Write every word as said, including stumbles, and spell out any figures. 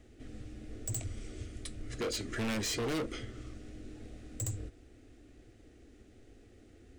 We've got some printouts set up.